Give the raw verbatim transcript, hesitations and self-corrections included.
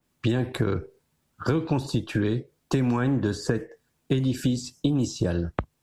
bien que reconstitué, témoignent de cet édifice initial.